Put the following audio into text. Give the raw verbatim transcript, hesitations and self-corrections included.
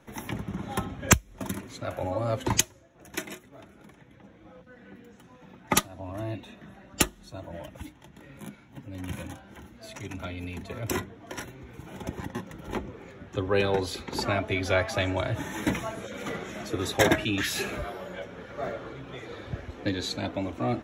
Snap on the left. Snap on the right. Snap on the left. And then you can scoot them how you need to. The rails snap the exact same way. So this whole piece, they just snap on the front.